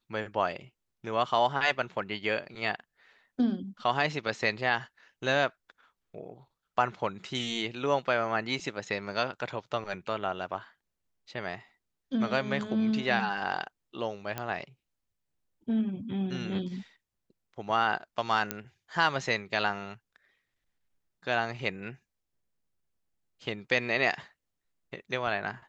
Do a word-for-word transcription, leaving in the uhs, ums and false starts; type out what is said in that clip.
บ่อยๆหรือว่าเขาให้ปันผลเยอะๆเงี้ยอืมเขาให้สิบเปอร์เซ็นต์ใช่ไหมแล้วแบบโหปันผลทีร่วงไปประมาณยี่สิบเปอร์เซ็นต์มันก็กระทบต่อเงินต้นเราแล้วปะใช่ไหมอืมันก็ไม่คุ้มที่จะมลงไปเท่าไหร่อืมอืมอืมอืมผมว่าประมาณห้าเปอร์เซ็นต์กำลังกำลังเห็นเห็นเป็นไอเนี่ยเรียกว่าอะไรนะ